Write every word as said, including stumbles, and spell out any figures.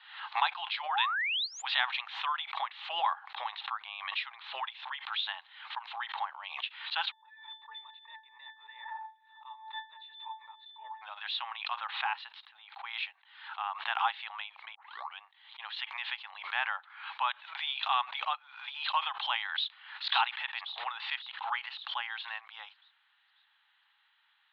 Michael Jordan was averaging thirty point four points per game and shooting forty-three percent from three-point range. So that's pretty much neck and neck there. Um, that, that's just talking about scoring, though. There's so many other facets to the equation um, that I feel made made Jordan, you know, significantly better. But the um, the uh, the other players, Scottie Pippen, one of the fifty greatest players in the N B A.